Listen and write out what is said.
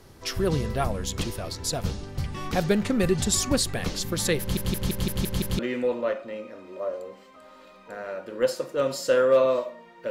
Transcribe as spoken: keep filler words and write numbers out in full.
trillion dollars in two thousand seven, have been committed to Swiss banks for safekeeping. Limo, Lightning, and Lyle. Uh, the rest of them, Sarah, uh,